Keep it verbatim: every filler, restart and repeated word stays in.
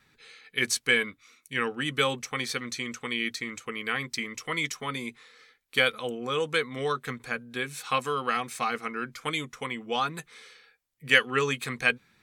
It's been, you know, rebuild twenty seventeen, twenty eighteen, twenty nineteen, twenty twenty get a little bit more competitive, hover around five hundred. twenty twenty-one get really competitive.